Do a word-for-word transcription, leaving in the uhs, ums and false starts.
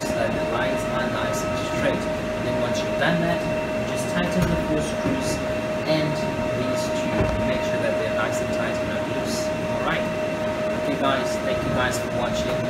that the lines are nice and straight. And then once you've done that, you just tighten the four screws and these two to make sure that they're nice and tight and not loose. Alright? Okay guys, thank you guys for watching.